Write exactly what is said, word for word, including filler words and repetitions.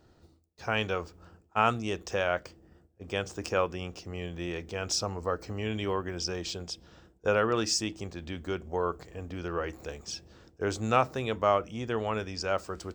kind of on the attack against the Chaldean community, against some of our community organizations that are really seeking to do good work and do the right things. There's nothing about either one of these efforts, which